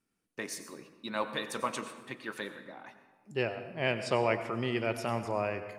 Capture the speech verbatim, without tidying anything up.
basically. You know, it's a bunch of pick your favorite guy. Yeah, and so like for me, that sounds like